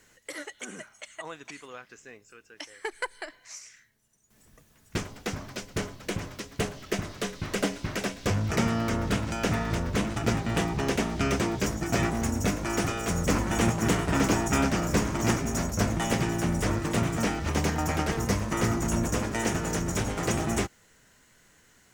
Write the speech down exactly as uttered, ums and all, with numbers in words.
Only the people who have to sing, so it's okay.